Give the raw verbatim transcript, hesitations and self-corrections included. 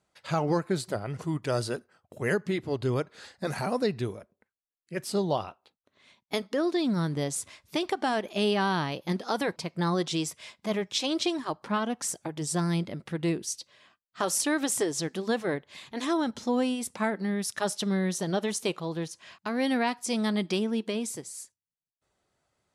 how work is done, who does it, where people do it, and how they do it. It's a lot. And building on this, think about A I and other technologies that are changing how products are designed and produced, how services are delivered, and how employees, partners, customers, and other stakeholders are interacting on a daily basis.